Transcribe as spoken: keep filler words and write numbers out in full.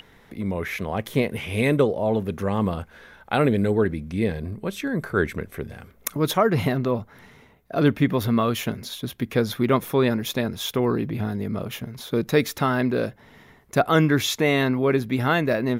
emotional. I can't handle all of the drama. I don't even know where to begin. What's your encouragement for them? Well, it's hard to handle other people's emotions just because we don't fully understand the story behind the emotions. So it takes time to to understand what is behind that. And